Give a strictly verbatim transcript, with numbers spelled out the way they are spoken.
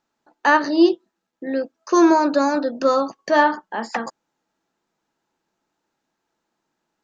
Harry, le commandant de bord, part à sa recherche.